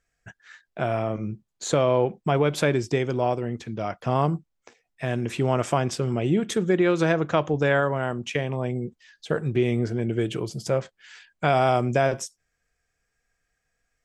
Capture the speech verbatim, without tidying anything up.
Um, so my website is david lotherington dot com. And if you want to find some of my YouTube videos, I have a couple there where I'm channeling certain beings and individuals and stuff. Um, that's